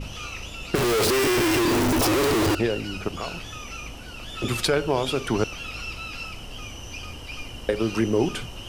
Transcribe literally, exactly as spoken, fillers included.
Her i København. Du fortalte mig også, at du havde lavet remote